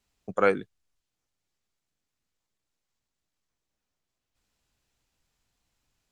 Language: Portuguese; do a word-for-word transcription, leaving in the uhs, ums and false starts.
comprar ele.